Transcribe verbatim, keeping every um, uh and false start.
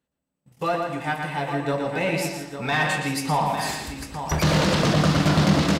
But you have to have your double bass match these toms.